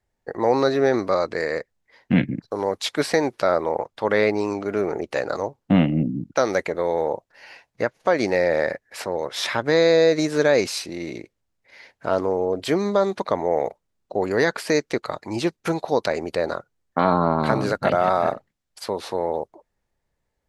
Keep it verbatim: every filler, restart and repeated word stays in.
まあ、同じメンバーで、うん。その地区センターのトレーニングルームみたいなの行っうん。たんだけど、やっぱりね、そう、喋りづらいし、あの、順番とかも、こう予約制っていうか、にじゅっぷん交代みたいなああ、感じだかはいはいはら、い。そうそう。